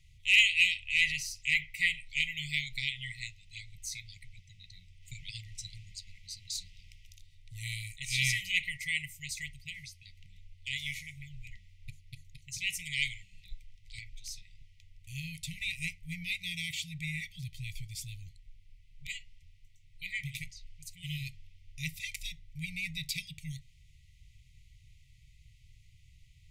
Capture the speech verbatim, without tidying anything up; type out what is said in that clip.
I, I, I just, I kind of, I don't know how it got in your head that that would seem like a good thing to do. Put hundreds and hundreds of enemies in a suit. Yeah. It just seems like you're trying to frustrate the players at that point. I, you should have known better. It's not something I would ever do. I'm just saying. Oh, Tony, I, we might not actually be able to play through this level. What? What happened? Because, What's going uh, on? I think that we need to teleport